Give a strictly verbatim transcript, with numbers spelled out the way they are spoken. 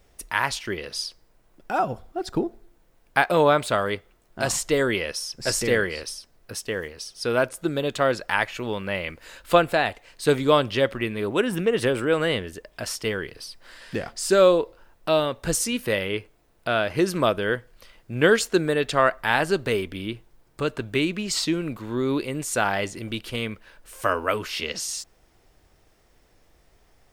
It's Astrius. Oh, that's cool. Uh, oh, I'm sorry. Oh. Asterius. Asterius. Asterius. So that's the Minotaur's actual name. Fun fact. So if you go on Jeopardy and they go, what is the Minotaur's real name? It's Asterius. Yeah. So uh, Pasiphae, uh, his mother, nursed the Minotaur as a baby, but the baby soon grew in size and became ferocious.